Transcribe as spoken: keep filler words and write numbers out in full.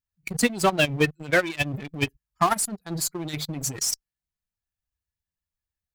continues on then with the very end with harassment and discrimination exist.